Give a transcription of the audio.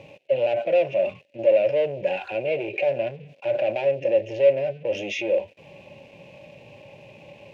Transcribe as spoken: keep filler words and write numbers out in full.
En la prova de la ronda americana acabà en tretzena posició.